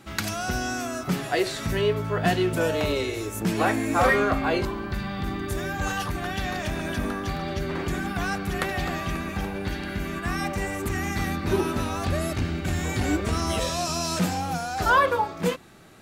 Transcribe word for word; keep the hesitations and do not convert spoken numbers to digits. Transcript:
Ice cream for anybody. Black powder ice.